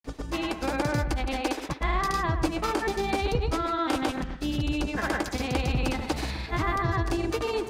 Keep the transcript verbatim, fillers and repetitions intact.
Happy birthday, happy birthday, happy birthday.